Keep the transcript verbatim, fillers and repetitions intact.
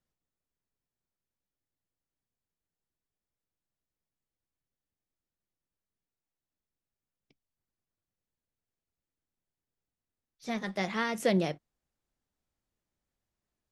ใช่ค่ะแต่ถ้าส่วนใหญ่